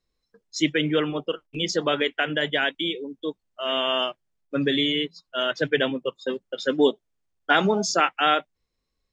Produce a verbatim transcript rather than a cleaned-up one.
si penjual motor ini sebagai tanda jadi untuk uh, membeli uh, sepeda motor tersebut. Namun saat